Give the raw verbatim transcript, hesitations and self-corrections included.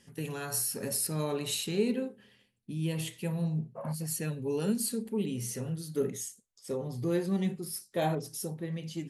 Tem lá, é só lixeiro e acho que é um, não sei se é ambulância ou polícia, um dos dois. São os dois únicos carros que são permitidos